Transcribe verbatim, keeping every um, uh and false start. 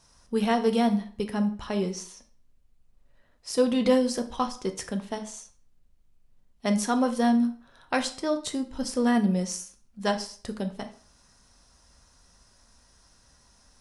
we have again become pious. So do those apostates confess, and some of them are still too pusillanimous thus to confess.